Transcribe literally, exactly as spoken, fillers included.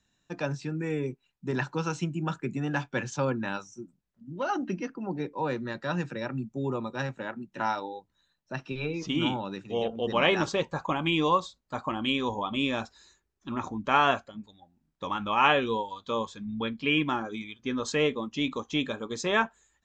una canción de, de las cosas íntimas que tienen las personas. Bueno, te quedas como que, oye, me acabas de fregar mi puro, me acabas de fregar mi trago. ¿Sabes qué? Sí, No, o, o definitivamente por no, ahí, no sé, lazo. estás con amigos, estás con amigos o amigas en una juntada, están como tomando algo, todos en un buen clima, divirtiéndose con chicos, chicas, lo que sea,